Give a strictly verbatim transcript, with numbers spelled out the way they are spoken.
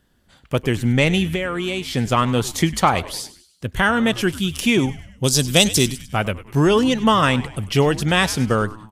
But there's many variations on those two types. The parametric E Q was invented by the brilliant mind of George Massenburg